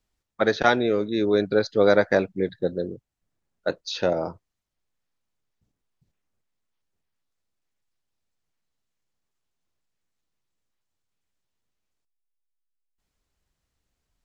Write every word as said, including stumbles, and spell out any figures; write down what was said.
परेशानी होगी वो इंटरेस्ट वगैरह कैलकुलेट करने में। अच्छा।